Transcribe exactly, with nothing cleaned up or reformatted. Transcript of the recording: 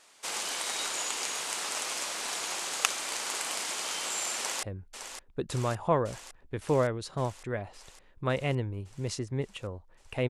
him. But to my horror, before I was half dressed, my enemy, Missus Mitchell, came